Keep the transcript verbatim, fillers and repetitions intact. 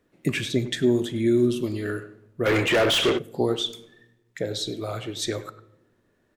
interesting tool to use when you're writing JavaScript, of course, because it allows you to see how